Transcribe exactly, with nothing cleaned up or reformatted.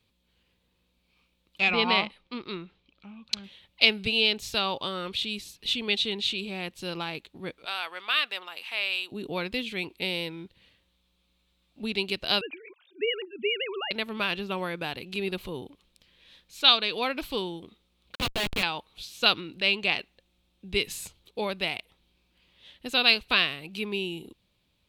At then all? That, mm-mm. Oh, okay. And then, so, um, she's, she mentioned she had to, like, re- uh, remind them, like, hey, we ordered this drink, and we didn't get the other drink. Then they were like, never mind, just don't worry about it. Give me the food. So, they ordered the food, come back out, something, they ain't got this or that. And so, like, fine, give me